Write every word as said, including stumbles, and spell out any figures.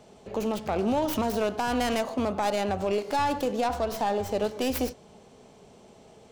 Κόσμος παλμούς, μας ρωτάνε αν έχουμε πάρει αναβολικά και διάφορες άλλες ερωτήσεις.